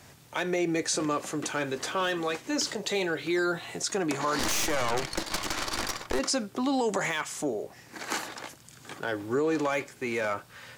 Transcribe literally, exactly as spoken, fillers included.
I may mix them up from time to time. Like this container here, it's going to be hard to show. It's a little over half full. I really like the uh,